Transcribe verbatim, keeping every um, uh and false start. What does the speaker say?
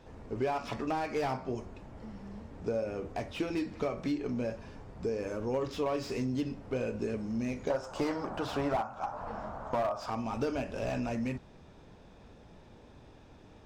via Khatunayak Airport. Mm-hmm. The actually the Rolls-Royce engine uh, the makers came to Sri Lanka for some other matter, and I met